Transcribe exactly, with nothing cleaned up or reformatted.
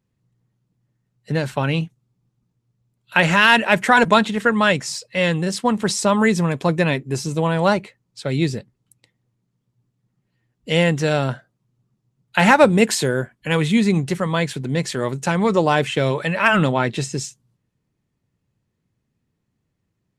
Isn't that funny? I had, I've tried a bunch of different mics, and this one, for some reason, when I plugged in, I, this is the one I like. So I use it. And uh, I have a mixer, and I was using different mics with the mixer over the time of the live show. And I don't know why, just this.